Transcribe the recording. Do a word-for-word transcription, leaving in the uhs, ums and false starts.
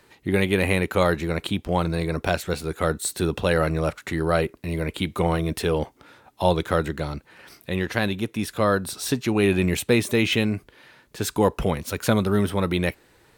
You're going to get a hand of cards. You're going to keep one, and then you're going to pass the rest of the cards to the player on your left or to your right, and you're going to keep going until all the cards are gone. And you're trying to get these cards situated in your space station to score points. Like some of the rooms want to be next